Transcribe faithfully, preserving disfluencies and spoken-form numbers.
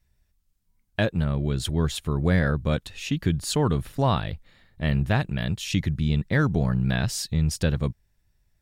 Etna was worse for wear, but she could sort of fly, and that meant she could be an airborne mess instead of a